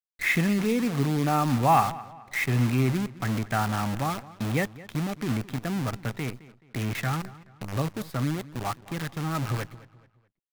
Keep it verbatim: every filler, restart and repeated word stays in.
शृङ्गेरी गुरूणां वा शृङ्गेरी पण्डितानां वा यत् किमपि लिखितं वर्तते तेषां बहु सम्यक् वाक्यरचना भवति।